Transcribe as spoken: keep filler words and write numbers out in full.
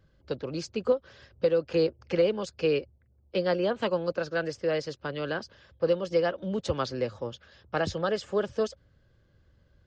turístico, pero que creemos que en alianza con otras grandes ciudades españolas podemos llegar mucho más lejos para sumar esfuerzos